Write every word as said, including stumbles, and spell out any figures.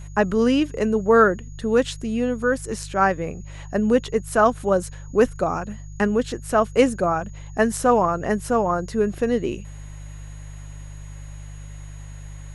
I believe in the Word to which the universe is striving, and which itself was with God, and which itself is God, and so on and so on to infinity.